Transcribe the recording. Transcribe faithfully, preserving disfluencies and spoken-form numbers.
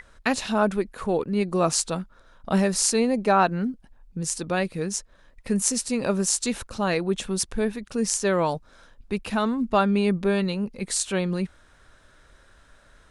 At Hardwick Court near Gloucester, I have seen a garden, Mister Baker's, consisting of a stiff clay which was perfectly sterile, become by mere burning extremely